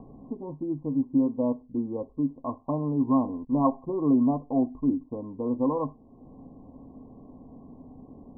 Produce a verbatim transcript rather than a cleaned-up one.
You can see it over here that the uh, tweaks are finally running. Now, clearly not all tweaks, and there is a lot of